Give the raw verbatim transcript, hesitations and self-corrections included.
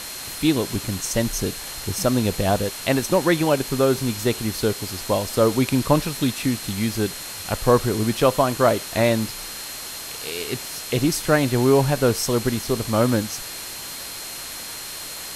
feel it, we can sense it. There's something about it, and it's not regulated for those in executive circles as well, so we can consciously choose to use it appropriately, which I find great. And it's it is strange, and we all have those celebrity sort of moments